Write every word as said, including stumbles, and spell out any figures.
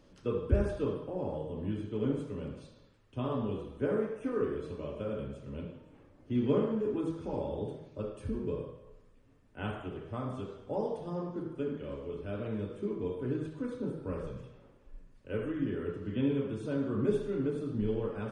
The best of all the musical instruments. Tom was very curious about that instrument. He learned it was called a tuba. After the concert, all Tom could think of was having a tuba for his Christmas present. Every year, at the beginning of December, Mister and Missus Mueller asked